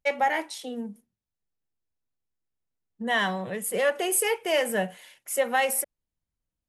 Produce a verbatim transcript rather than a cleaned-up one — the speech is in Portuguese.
é baratinho. Não, eu tenho certeza que você vai